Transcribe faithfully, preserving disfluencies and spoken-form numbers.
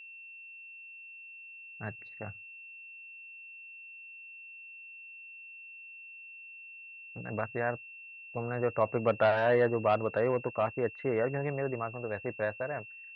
अच्छा। नहीं, बस यार तुमने जो टॉपिक बताया या जो बात बताई वो तो काफी अच्छी है यार, क्योंकि मेरे दिमाग में तो वैसे ही प्रेशर है।